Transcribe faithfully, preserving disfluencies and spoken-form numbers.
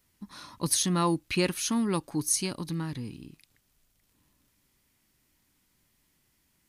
otrzymał pierwszą lokucję od Maryi.